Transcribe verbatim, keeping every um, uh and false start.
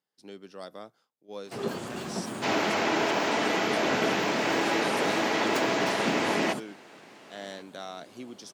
an Uber driver was and uh, he would just